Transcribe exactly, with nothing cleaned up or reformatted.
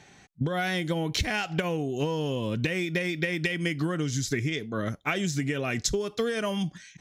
Bro, I ain't gonna cap though. Uh, they they they they McGriddles used to hit, bro. I used to get like two or three of them